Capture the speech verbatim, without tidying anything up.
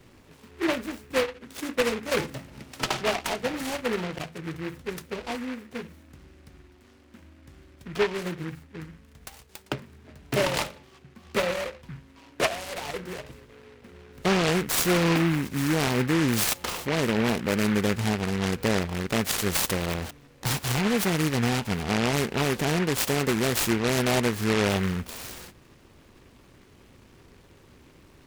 you know, just to keep it in place. Well, I didn't have any more doctor degrees, so I used the gorilla glue. Bad, bad, bad idea. Alright, so, yeah, it is quite a lot that ended up happening right there. Like, that's just, uh... how does that even happen? Alright, like, I understand that, yes, you ran out of your, um...